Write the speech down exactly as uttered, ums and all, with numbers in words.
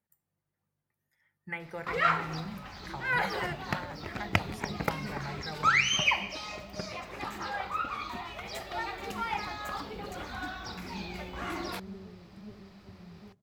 ในกรณีนี้เขาไม่ทำพลาดถ้าต้องใส่ความระมัดระวัง